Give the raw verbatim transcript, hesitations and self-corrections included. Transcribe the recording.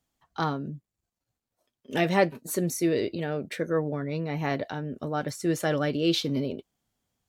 Um, I've had some sui you know, trigger warning. I had, um, a lot of suicidal ideation, and it